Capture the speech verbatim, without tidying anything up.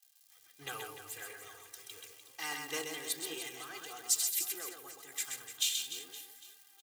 know very well what they're doing. And then there's me, and my job is to figure out what they're trying to achieve